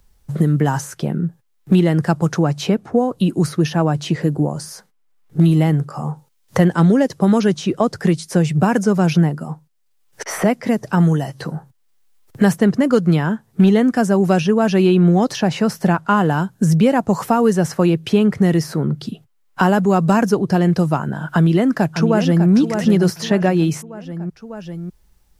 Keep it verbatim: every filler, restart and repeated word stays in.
blaskiem. Milenka poczuła ciepło i usłyszała cichy głos. Milenko, ten amulet pomoże ci odkryć coś bardzo ważnego. Sekret amuletu. Następnego dnia Milenka zauważyła, że jej młodsza siostra Ala zbiera pochwały za swoje piękne rysunki. Ala była bardzo utalentowana, a Milenka czuła, a Milenka że nikt czuła, że nie dostrzega jej